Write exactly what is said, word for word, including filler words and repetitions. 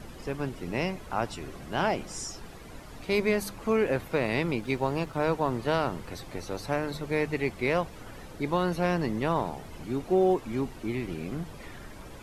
세븐틴의 아주 나이스. 케이비에스 쿨 에프엠 이기광의 가요광장 계속해서 사연 소개해드릴게요. 이번 사연은요 육오육일 님